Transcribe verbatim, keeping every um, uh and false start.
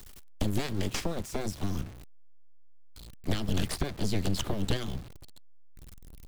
and then make sure it says on. Now the next step is you can scroll down